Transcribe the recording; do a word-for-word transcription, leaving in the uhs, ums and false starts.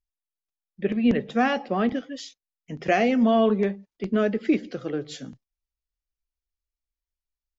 Der wiene twa tweintigers en trije manlju dy't nei de fyftige lutsen.